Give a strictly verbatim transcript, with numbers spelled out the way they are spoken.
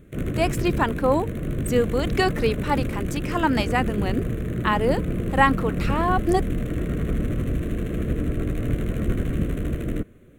tax रिफान्डखौ जोबोद गोख्रै फारिखान्थि खालामनाय जादोंमोन आरो रांखौ थाबनो